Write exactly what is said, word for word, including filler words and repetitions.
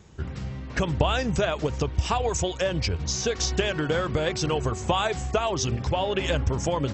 Combine that with the powerful engine, six standard airbags, and over five thousand quality and performance